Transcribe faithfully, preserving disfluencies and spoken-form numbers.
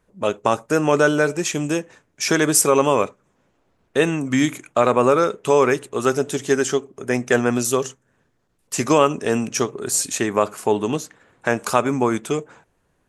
Bak baktığın modellerde şimdi şöyle bir sıralama var. En büyük arabaları Touareg. O zaten Türkiye'de çok denk gelmemiz zor. Tiguan en çok şey vakıf olduğumuz. Hem kabin boyutu.